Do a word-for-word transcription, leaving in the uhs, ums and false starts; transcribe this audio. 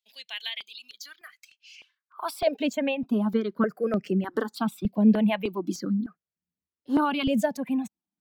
con cui parlare delle mie giornate, o semplicemente avere qualcuno che mi abbracciasse quando ne avevo bisogno. E ho realizzato che non